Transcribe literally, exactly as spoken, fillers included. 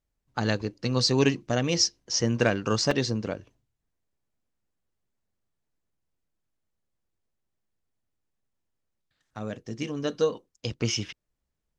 a la que tengo seguro, para mí es Central, Rosario Central. A ver, te tiro un dato específico.